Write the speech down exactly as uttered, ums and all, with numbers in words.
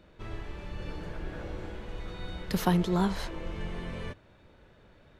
To find love.